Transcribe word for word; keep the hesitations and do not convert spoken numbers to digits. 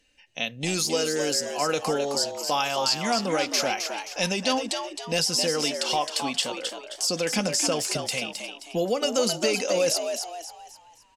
and newsletters and articles and files, and you're on the right track. And they don't necessarily talk to each other, so they're kind of self-contained. Well, one of those big O S